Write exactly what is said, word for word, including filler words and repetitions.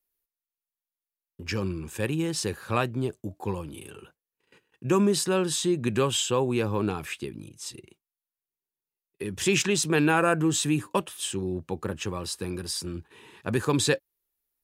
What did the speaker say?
John Ferrier se chladně uklonil. Domyslel si, kdo jsou jeho návštěvníci. Přišli jsme na radu svých otců, pokračoval Stangerson, abychom se